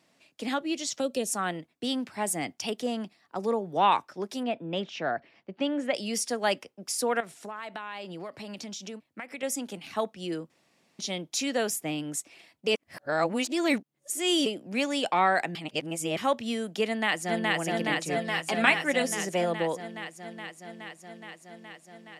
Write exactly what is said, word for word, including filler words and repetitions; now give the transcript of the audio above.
can help you just focus on being present, taking a little walk, looking at nature, the things that used to like sort of fly by and you weren't paying attention to. Microdosing can help you to those things. They really are amazing. Help you get in that zone, that zone, that zone, and microdose is available.